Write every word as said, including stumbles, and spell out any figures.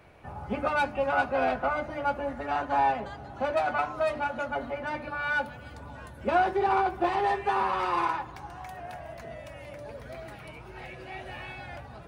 事故なき怪我なく楽しみまつりしてください。それでは番組参照させていただきます。吉野青年団。